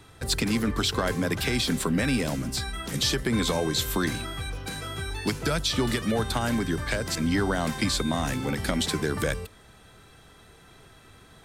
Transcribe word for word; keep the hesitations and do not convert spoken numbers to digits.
can even prescribe medication for many ailments, and shipping is always free. With Dutch, you'll get more time with your pets and year-round peace of mind when it comes to their vet.